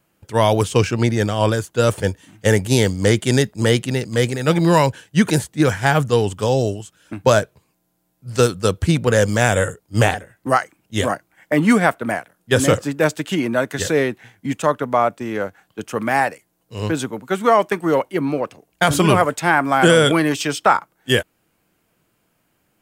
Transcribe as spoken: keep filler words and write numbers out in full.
withdrawal with social media and all that stuff. And, and again, making it, making it, making it. Don't get me wrong. You can still have those goals, but the, the people that matter, matter. Right. Yeah. Right. And you have to matter. Yes, and that's sir. The, that's the key. And like I yeah. said, you talked about the, uh, the traumatic mm-hmm. physical, because we all think we are immortal. Absolutely. We don't have a timeline uh, of when it should stop. Yeah.